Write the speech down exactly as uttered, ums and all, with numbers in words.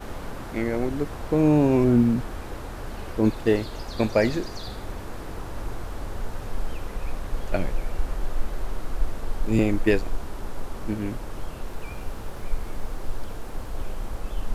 Hagámoslo con... ¿Con qué? ¿Con países? A ver, eh, empiezo. Ujú.